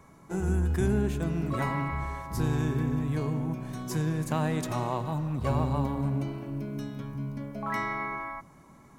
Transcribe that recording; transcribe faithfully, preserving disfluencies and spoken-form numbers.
歌声扬，自由自在徜徉。